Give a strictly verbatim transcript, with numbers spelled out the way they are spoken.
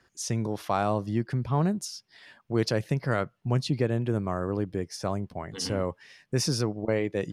single file view components, which I think are, a, once you get into them, are a really big selling point. Mm-hmm. So this is a way that